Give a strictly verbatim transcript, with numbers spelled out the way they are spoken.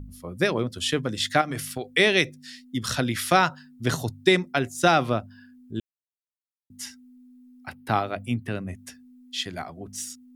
זה, רואים אותו יושב בלשכה המפוארת, עם חליפה וחותם על צו, אתר האינטרנט של הערוץ.